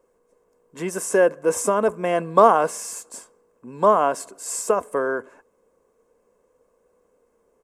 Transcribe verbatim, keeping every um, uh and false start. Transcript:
Jesus said, the Son of Man must, must suffer